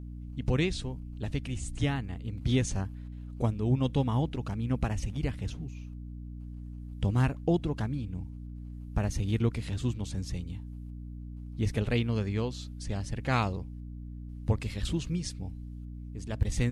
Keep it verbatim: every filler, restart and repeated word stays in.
Y por eso la fe cristiana empieza cuando uno toma otro camino para seguir a Jesús. Tomar otro camino para seguir lo que Jesús nos enseña. Y es que el reino de Dios se ha acercado, porque Jesús mismo es la presencia